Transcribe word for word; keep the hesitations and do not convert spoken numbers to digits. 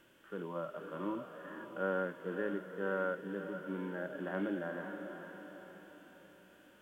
والقانون. آه كذلك آه لابد من العمل على